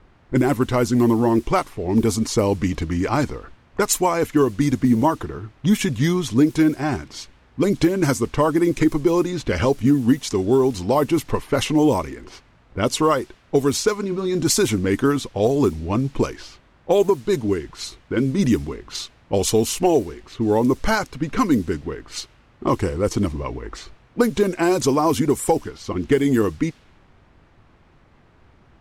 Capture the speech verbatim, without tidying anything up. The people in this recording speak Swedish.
And advertising on the wrong platform doesn't sell B two B either. That's why if you're a B two B marketer, you should use LinkedIn ads. LinkedIn has the targeting capabilities to help you reach the world's largest professional audience. That's right, over seventy million decision makers all in one place. All the big wigs, then medium wigs, also small wigs who are on the path to becoming big wigs. Okay, that's enough about wigs. LinkedIn ads allows you to focus on getting your B